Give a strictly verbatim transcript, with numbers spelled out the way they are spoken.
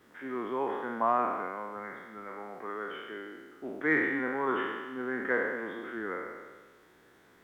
filosofie male, no? Ne avevamo prevesti, o pesi ne more, ne venga filosofia.